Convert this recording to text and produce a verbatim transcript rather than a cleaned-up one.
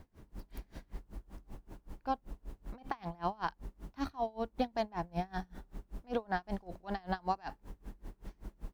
ก็ไม่แต่งแล้วอะถ้าเขายังเป็นแบบเนี้ยไม่รู้นะเป็นกูกูก็แนะนำว่าแบบ